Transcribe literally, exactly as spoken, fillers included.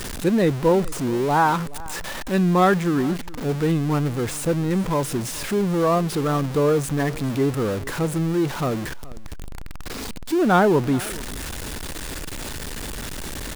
Then they both laughed, and Marjorie, obeying one of her sudden impulses, threw her arms around Dora's neck and gave her a cousinly hug. "You and I will be f-